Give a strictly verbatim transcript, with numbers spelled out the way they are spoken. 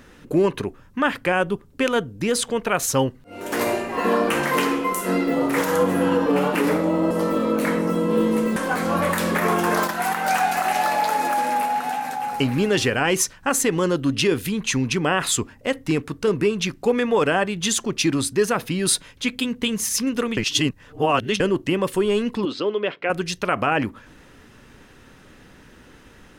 Encontro marcado pela descontração. Em Minas Gerais, a semana do dia vinte e um de março é tempo também de comemorar e discutir os desafios de quem tem síndrome de Stilling. Este ano o tema foi a inclusão no mercado de trabalho.